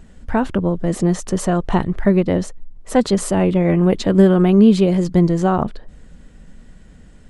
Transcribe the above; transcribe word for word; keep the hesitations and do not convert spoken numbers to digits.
profitable business to sell patent purgatives, such as cider in which a little magnesia has been dissolved.